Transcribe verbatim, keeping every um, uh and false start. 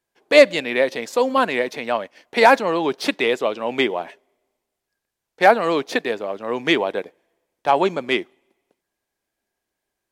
ပဲ့ပြင်နေတဲ့အချိန်စုံမနေတဲ့အချိန်ရောက်ရင်ဖခင်ကျွန်တော်တို့ကိုချစ်တယ်ဆိုတော့ကျွန်တော်တို့မေ့သွားတယ်ဖခင်ကျွန်တော်တို့ကိုချစ်တယ်ဆိုတော့ကျွန်တော်တို့မေ့သွားတတ်တယ်ဒါဝိတ်မမေ့